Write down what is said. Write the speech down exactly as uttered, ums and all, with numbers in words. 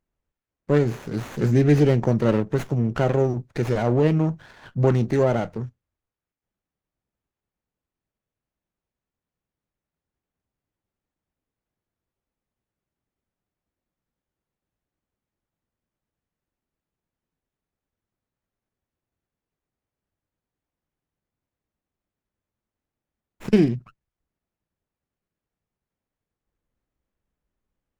Pues es, es difícil encontrar pues como un carro que sea bueno, bonito y barato. Sí,